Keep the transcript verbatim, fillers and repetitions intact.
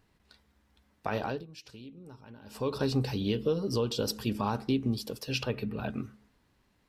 Bei all dem Streben nach einer erfolgreichen Karriere sollte das Privatleben nicht auf der Strecke bleiben.